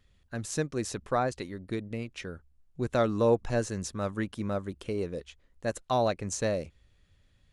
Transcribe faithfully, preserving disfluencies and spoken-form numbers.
I'm simply surprised at your good nature. With our low peasants, Mavriki Mavrikeyevich, that's all I can say.